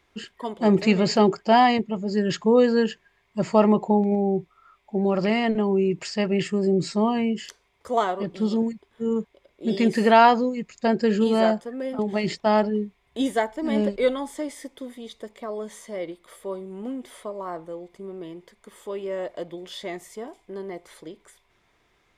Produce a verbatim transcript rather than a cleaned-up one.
a Completamente. motivação que têm para fazer as coisas, a forma como, como ordenam e percebem as suas emoções. É Claro, tudo e, muito, muito e isso, integrado e, portanto, ajuda a exatamente. um bem-estar. Exatamente. eh, Eu não sei se tu viste aquela série que foi muito falada ultimamente, que foi a Adolescência na Netflix.